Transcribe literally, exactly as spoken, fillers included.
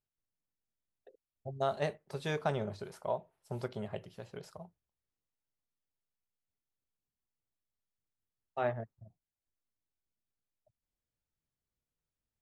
こんな、え、途中加入の人ですか？その時に入ってきた人ですか？はいはい。